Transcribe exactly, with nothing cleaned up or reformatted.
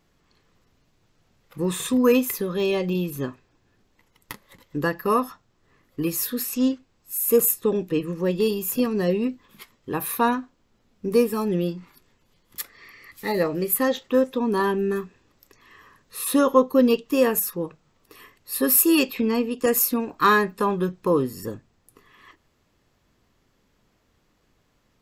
Vos souhaits se réalisent. D'accord? Les soucis s'estompent. Et vous voyez ici, on a eu la fin des ennuis. Alors, message de ton âme. Se reconnecter à soi. Ceci est une invitation à un temps de pause.